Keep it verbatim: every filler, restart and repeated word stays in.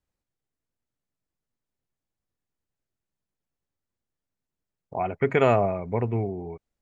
وعلى فكرة برضو